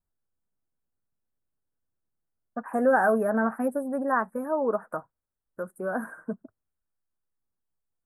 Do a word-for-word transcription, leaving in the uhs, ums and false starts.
طب حلوة قوي، انا محمية وسط دجلة عارفاها ورحتها. شفتي بقى؟